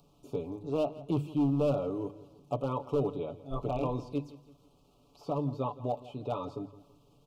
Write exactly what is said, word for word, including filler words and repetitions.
thing that if you know about Claudia, okay. because it sums up what she does, and